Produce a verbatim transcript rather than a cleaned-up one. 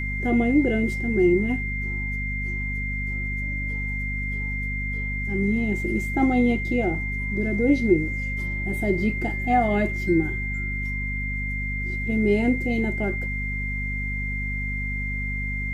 tamanho grande também, né? A minha é essa. Esse tamanho aqui, ó, dura dois meses. Essa dica é ótima. Experimenta aí na tua casa.